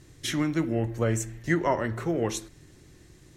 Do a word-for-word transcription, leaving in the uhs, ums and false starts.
issue in the workplace, you are encouraged